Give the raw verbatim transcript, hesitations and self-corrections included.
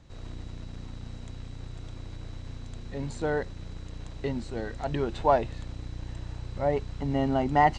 insert, insert. I do it twice, right? And then like match